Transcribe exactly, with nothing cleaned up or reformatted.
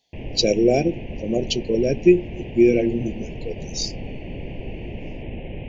Charlar, tomar chocolate y cuidar algunas mascotas.